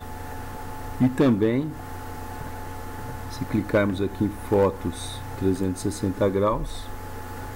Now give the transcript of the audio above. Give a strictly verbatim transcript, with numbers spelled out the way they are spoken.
E também, se clicarmos aqui em fotos trezentos e sessenta graus,